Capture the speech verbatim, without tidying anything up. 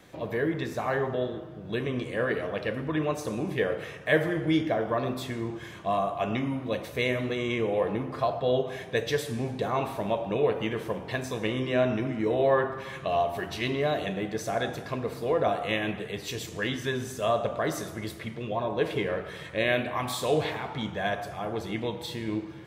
a very desirable living area. Like, everybody wants to move here. Every week I run into uh, a new like family or a new couple that just moved down from up north, either from Pennsylvania, New York, uh, Virginia, and they decided to come to Florida, and it just raises uh, the prices because people want to live here. And I'm so happy that I was able to